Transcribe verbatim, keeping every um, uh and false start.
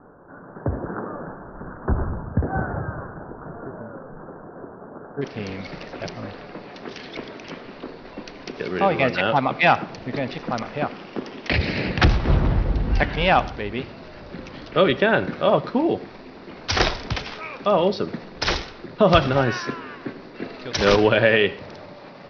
Good team, definitely. Get rid oh, you're going to climb up here. You're going to climb up here. Check me out, baby. Oh, you can. Oh, cool. Oh, awesome. Oh, nice. No way.